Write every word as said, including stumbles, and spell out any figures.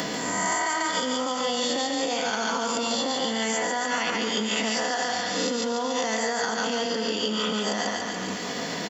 investor might be interested, the role doesn't appear to be included.